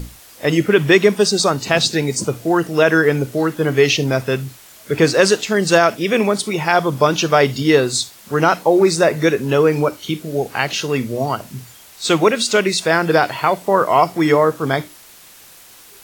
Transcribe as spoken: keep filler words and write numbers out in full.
and you put a big emphasis on testing. It's the fourth letter in the fourth innovation method, because as it turns out, even once we have a bunch of ideas, we're not always that good at knowing what people will actually want. So what have studies found about how far off we are from act